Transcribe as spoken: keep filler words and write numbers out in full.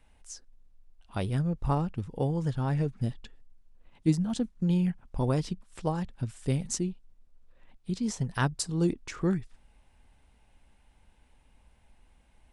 I am a part of all that I have met. It is not a mere poetic flight of fancy. It is an absolute truth.